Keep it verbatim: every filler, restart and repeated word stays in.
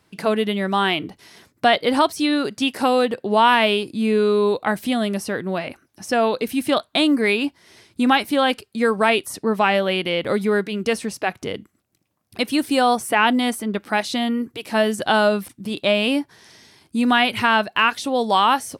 coded in your mind, but it helps you decode why you are feeling a certain way. So if you feel angry, you might feel like your rights were violated or you were being disrespected. If you feel sadness and depression because of the A, you might have actual loss